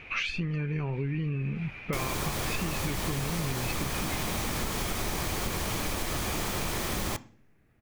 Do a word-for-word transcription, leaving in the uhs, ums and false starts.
Signalé en ruine par six de commune.